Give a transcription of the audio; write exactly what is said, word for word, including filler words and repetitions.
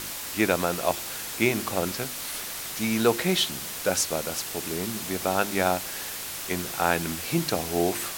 jedermann auch gehen konnte. Die Location, das war das Problem. Wir waren ja in einem Hinterhof